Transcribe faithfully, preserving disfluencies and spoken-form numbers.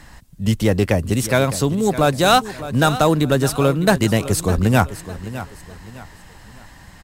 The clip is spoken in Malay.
ditiadakan. Jadi sekarang semua pelajar enam tahun dia belajar sekolah rendah, dia naik ke sekolah menengah.